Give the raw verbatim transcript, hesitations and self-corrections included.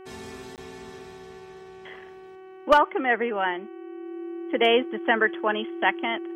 Welcome, everyone. Today is December twenty-second,